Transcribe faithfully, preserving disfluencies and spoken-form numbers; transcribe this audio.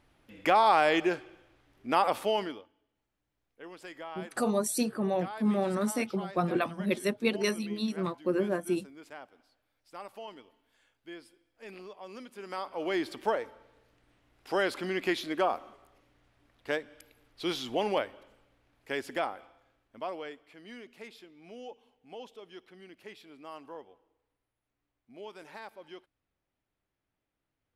guide, not a formula. Everyone say guide. Como sí, como, como no sé, como cuando la mujer se pierde a sí misma, cosas así. It's not a formula. There's an unlimited amount of ways to pray. Prayer is communication to God. Okay? So this is one way. Okay, it's a guide. And by the way, communication, more, most of your communication is nonverbal. More than half of your